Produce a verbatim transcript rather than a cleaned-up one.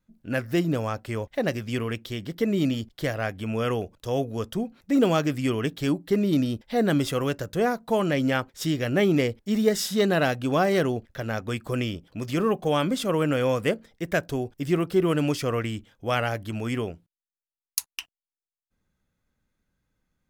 na thĩinĩ wakĩo hena gĩthiũrũrĩ kĩngĩ kĩnini kĩa rangi mwerũ. To ũguo tu, thĩinĩ wa gĩthiũrũrĩ kĩu kĩnini hena mĩcoro ĩtatũ ya kona inya ciganaine iria ciena rangi wa yerũ kana ngoikoni. Mũthiũrũrũko wa mĩcoro ĩno yothe ĩtatũ ithiũrũrũkĩirwo nĩ mũcorori wa rangi mũirũ.